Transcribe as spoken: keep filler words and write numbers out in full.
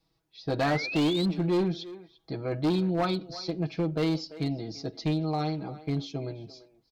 Sadowsky introduced the Verdine White signature bass in the Satin line of instruments.